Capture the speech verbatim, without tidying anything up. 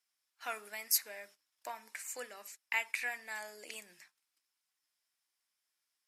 Her veins were pumped full of adrenaline.